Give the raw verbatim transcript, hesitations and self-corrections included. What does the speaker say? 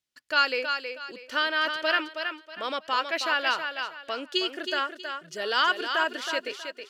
काले उत्थानात् परं मम पाकशाला पङ्कीकृता जलावृता दृश्यते।